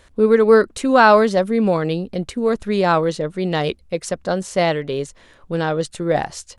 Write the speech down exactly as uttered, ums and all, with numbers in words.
We were to work two hours every morning and two or three hours every night, except on Saturdays when I was to rest.